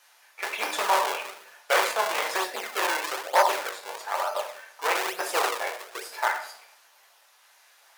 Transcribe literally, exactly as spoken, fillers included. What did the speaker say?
Computer modelling, based on the existing theories of polycrystals, however, greatly facilitated this task.